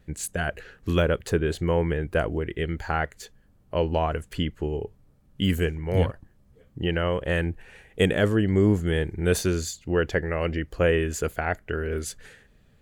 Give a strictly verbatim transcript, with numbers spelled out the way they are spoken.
that led up to this moment that would impact a lot of people even more, yeah. you know, and in every movement, and this is where technology plays a factor, is